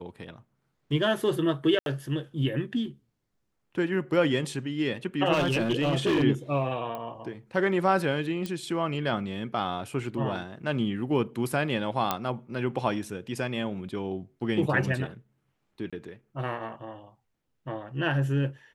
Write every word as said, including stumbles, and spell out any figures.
OK 了。你刚才说什么？不要什么延毕？对，就是不要延迟毕业。就比如说他奖学金是，啊，对，他给你发奖学金是希望你两年把硕士读完。啊，那你如果读三年的话，那那就不好意思，第三年我们就不给你不还钱了。对对对。啊啊啊啊！那还是